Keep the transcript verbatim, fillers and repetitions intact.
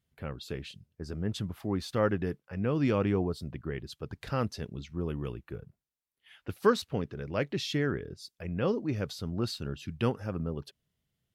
conversation. As I mentioned before we started it, I know the audio wasn't the greatest, but the content was really, really good. The first point that I'd like to share is, I know that we have some listeners who don't have a military.